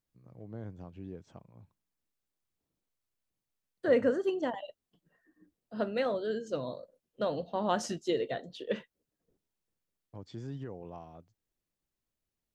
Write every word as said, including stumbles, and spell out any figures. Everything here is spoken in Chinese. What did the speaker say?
我们也很常去夜场啊。对，可是听起来很没有就是什么那种花花世界的感觉。哦，其实有啦，